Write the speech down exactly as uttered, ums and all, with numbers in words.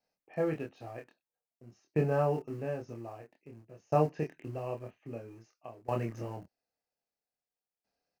Peridotite and spinel lherzolite in basaltic lava flows are one example.